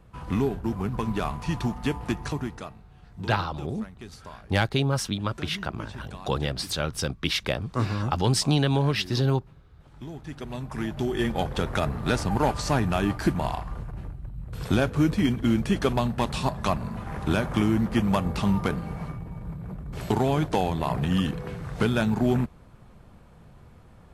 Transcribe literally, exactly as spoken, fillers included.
โลกดูเหมือนบางอย่างที่ถูกเย็บติดเข้าด้วยกันdámu, nějakýma svýma piškama, koněm, střelcem, piškem, uh-huh. a on s ní nemohl čtyři nebo...